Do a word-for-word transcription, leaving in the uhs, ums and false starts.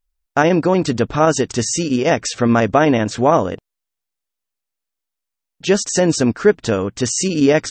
I am going to deposit to C E X from my Binance wallet. Just send some crypto to C E X.